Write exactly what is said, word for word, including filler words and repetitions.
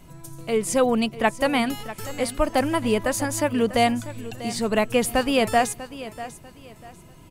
El seu únic tractament és portar una dieta sense gluten i sobre aquesta dieta